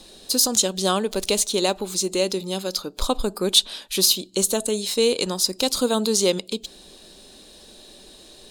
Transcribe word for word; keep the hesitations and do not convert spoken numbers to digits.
Se sentir bien, le podcast qui est là pour vous aider à devenir votre propre coach. Je suis Esther Taïfé et dans ce quatre-vingt-deuxième épisode,